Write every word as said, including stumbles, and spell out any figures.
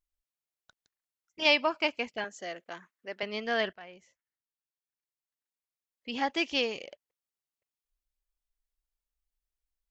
Sí, hay bosques que están cerca, dependiendo del país. Fíjate que